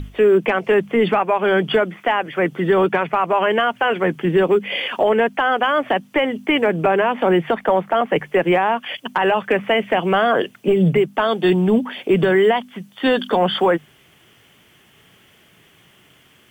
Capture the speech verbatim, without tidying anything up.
Quand tu sais, je vais avoir un job stable, je vais être plus heureux. Quand je vais avoir un enfant, je vais être plus heureux. On a tendance à pelleter notre bonheur sur les circonstances extérieures, alors que sincèrement, il dépend de nous et de l'attitude qu'on choisit.